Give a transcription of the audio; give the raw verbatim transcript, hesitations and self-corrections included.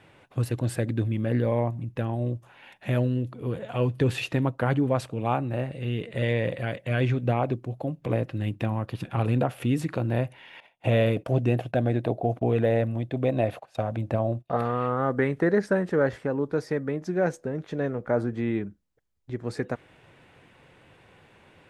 você consegue dormir melhor. Então, é um, é o teu sistema cardiovascular, né, é, é, é ajudado por completo, né? Então, a questão- além da física, né, é, por dentro também do teu corpo, ele é muito benéfico, sabe? Então, Ah, bem interessante. Eu acho que a luta assim é bem desgastante, né? No caso de, de você estar